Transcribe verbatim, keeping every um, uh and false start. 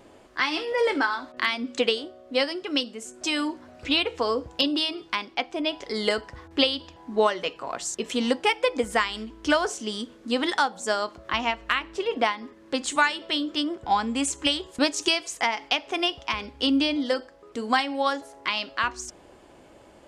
I am Nilima, and today we are going to make this two beautiful Indian and ethnic look plate wall decors. If you look at the design closely, you will observe I have actually done pitchwai painting on these plates, which gives an ethnic and Indian look to my walls. I am absolutely